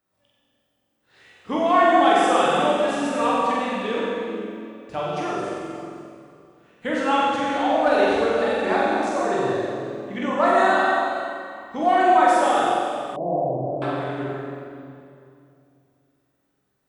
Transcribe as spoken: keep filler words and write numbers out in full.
Who are you, my son? You know what this is an opportunity to do? Tell the truth. Here's an opportunity already to repent if you haven't even started yet. You can do it right now. Who are you, my son? Oh,